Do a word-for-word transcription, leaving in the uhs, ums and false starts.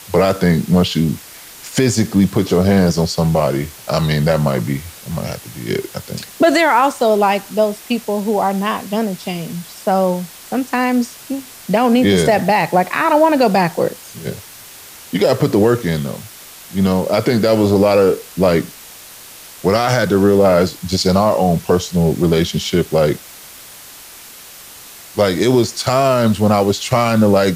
But I think once you physically put your hands on somebody, I mean, that might be, that might have to be it, I think. But there are also like those people who are not gonna change. So sometimes you don't need yeah. to step back. Like, I don't want to go backwards. Yeah. You got to put the work in, though. You know, I think that was a lot of, like, what I had to realize just in our own personal relationship. Like, like it was times when I was trying to, like,